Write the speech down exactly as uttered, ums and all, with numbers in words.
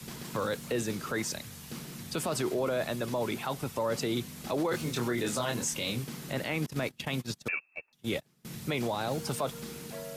for it is increasing. Te Whatu Ora and the Māori Health Authority are working to redesign the scheme and aim to make changes to it next year. Meanwhile, Te Whatu